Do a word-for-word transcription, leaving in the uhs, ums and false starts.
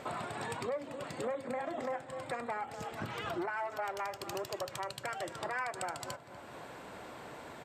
luôn luôn mẹ đấy mẹ can đã lao mà lao một cái bậc thang can để ra mà